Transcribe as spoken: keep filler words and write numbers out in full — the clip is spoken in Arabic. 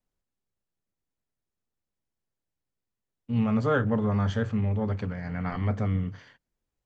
ما انا زيك برضو، انا شايف الموضوع ده كده يعني. انا عامه